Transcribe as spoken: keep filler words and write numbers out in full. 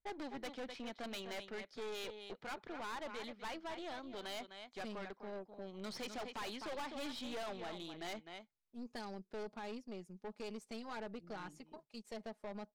É dúvida que eu tinha também, né? Porque o próprio árabe, ele vai variando, né? De acordo com, com... Não sei se é o país ou a região ali, né? Então, pelo país mesmo. Porque eles têm o árabe clássico, que de certa forma